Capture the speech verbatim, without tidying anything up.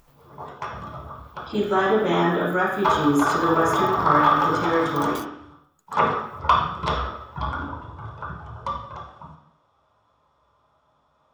He led a band of refugees to the western part of the territory.